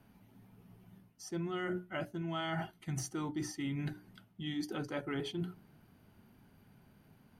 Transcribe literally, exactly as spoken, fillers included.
Similar earthenware can still be seen used as decoration.